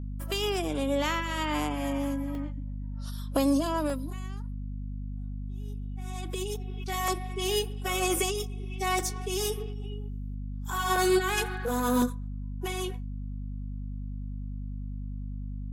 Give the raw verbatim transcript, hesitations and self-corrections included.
feel alive when you're around me, baby. Drive me crazy, touch me all night long. Make